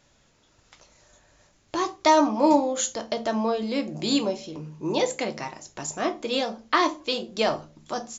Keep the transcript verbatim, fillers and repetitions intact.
Потому что это мой любимый фильм. Несколько раз посмотрел, офигел. Вот